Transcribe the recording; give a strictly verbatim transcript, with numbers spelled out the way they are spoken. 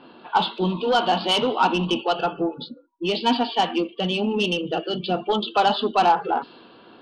es puntua de zero a vint-i-quatre punts i és necessari obtenir un mínim de dotze punts per a superar-la.